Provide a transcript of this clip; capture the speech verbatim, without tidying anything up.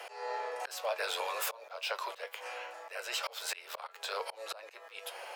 Es war der Sohn von Pachacutec, der sich auf See wagte, um sein Gebiet